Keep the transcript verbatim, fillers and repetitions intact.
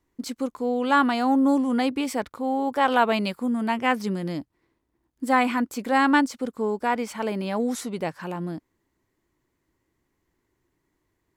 मानसिफोरखौ लामायाव न' लुनाय बेसादखौ गारलाबायनायखौ नुना गाज्रि मोनो, जाय हान्थिग्रा मानसिफोरखौ गारि सालायनायाव उसुबिदा खालामो।